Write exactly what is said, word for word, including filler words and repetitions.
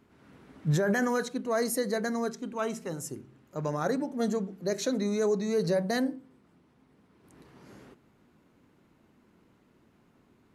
Z N O H की twice है, Z N O H की ट्वाइस कैंसिल। अब हमारी बुक में जो रिएक्शन दी हुई है वो दी हुई है जेड एन